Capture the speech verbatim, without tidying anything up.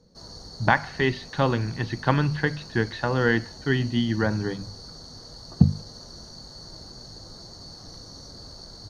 Backface culling is a common trick to accelerate three D rendering.